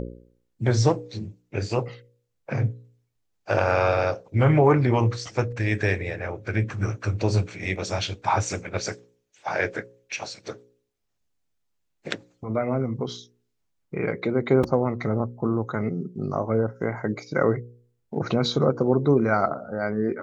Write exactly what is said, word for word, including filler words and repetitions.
بالظبط بالظبط. آه المهم قول لي برضه استفدت ايه تاني يعني، او ابتديت تنتظم في ايه بس عشان تحسن من نفسك في حياتك شخصيتك. والله يا معلم بص، هي كده كده طبعا كلامك كله كان أغير فيها حاجات كتير أوي، وفي نفس الوقت برضو لع- يعني